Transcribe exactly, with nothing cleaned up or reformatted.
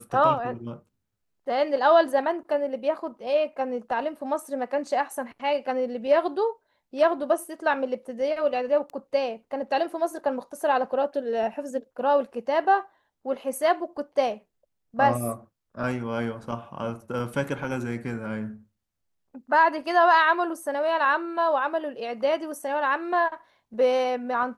افتكرت اه دلوقتي. لان الاول زمان كان اللي بياخد ايه، كان التعليم في مصر ما كانش احسن حاجه، كان اللي بياخده ياخده بس يطلع من الابتدائيه والاعداديه والكتاب. كان التعليم في مصر كان مقتصر على قراءه ال- حفظ القراءه والكتابه والحساب والكتاب بس. اه، ايوه ايوه صح، فاكر حاجة زي كده، ايوه. بعد كده بقى عملوا الثانويه العامه وعملوا الاعدادي والثانويه العامه ب... عن